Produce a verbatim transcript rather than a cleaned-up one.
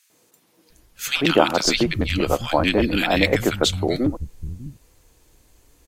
Frida hatte sich mit ihrer Freundin in eine Ecke verzogen